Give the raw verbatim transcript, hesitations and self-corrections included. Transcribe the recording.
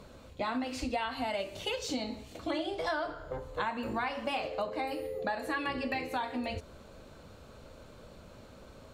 Y'all make sure y'all have that kitchen cleaned up. I'll be right back, okay? By the time I get back so I can make